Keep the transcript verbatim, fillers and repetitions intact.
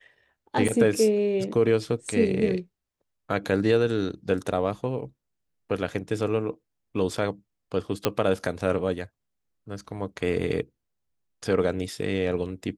Fíjate, Así es, es que, curioso sí, que dime. acá el día del, del trabajo, pues la gente solo lo, lo usa pues justo para descansar, vaya. No es como que se organice algún tipo